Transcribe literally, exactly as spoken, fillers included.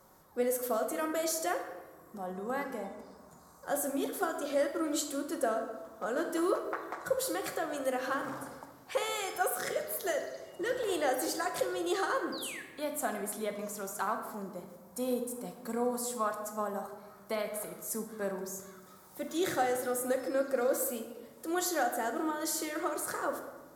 Welches gefällt dir am besten? Mal schauen. Also mir gefällt die hellbraune Stute da. Hallo du? Komm, schmeck da in meiner Hand. Hey, das kitzelt. Schau Lila, sie schlägt in meine Hand. Jetzt habe ich mein Lieblingsross auch gefunden. Dort, der grosse schwarze Wallach. Der sieht super aus. Für dich kann das Ross nicht genug gross sein. Du musst dir halt selber mal ein Shearhorse kaufen.